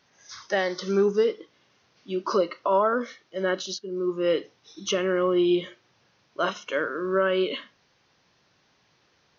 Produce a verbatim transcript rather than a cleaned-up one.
Then to move it, you click R, and that's just going to move it generally left or right.